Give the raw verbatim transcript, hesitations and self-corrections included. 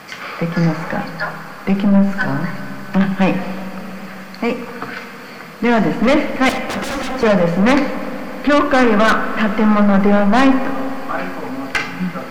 できますか？できますか？あ、はい。はい。ではですね、はい。私たちはですね、教会は建物ではないと。